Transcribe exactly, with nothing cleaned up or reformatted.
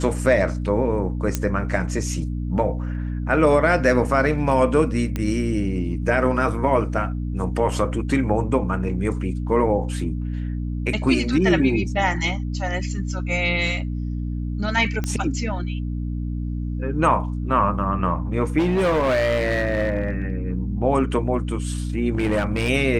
sofferto queste mancanze, sì. Boh, allora devo fare in modo di, di dare una svolta, non posso a tutto il mondo, ma nel mio piccolo sì. E E quindi tu te la vivi quindi bene? Cioè, nel senso che non hai sì. preoccupazioni? Eh, No, no, no, no. Mio figlio è molto, molto simile a me,